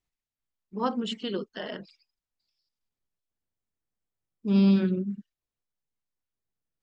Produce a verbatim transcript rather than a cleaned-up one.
बहुत मुश्किल होता है। हम्म।